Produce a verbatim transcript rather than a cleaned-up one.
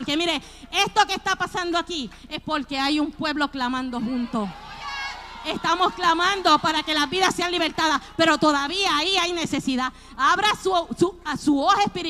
Que mire, esto que está pasando aquí es porque hay un pueblo clamando juntos. Estamos clamando para que las vidas sean libertadas, pero todavía ahí hay necesidad. Abra su, su, a su hoja espiritual.